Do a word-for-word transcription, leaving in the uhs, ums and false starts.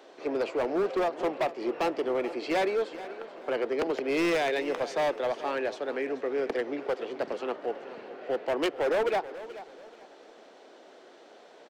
régimen de ayuda mutua, son participantes los beneficiarios. Para que tengamos una idea, el año pasado trabajaban en la zona medina un promedio de tres mil cuatrocientas personas por, por, por mes por obra.